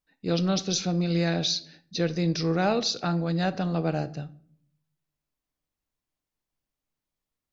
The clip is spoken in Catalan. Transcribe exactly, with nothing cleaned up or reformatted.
I els nostres familiars jardins rurals han guanyat en la barata.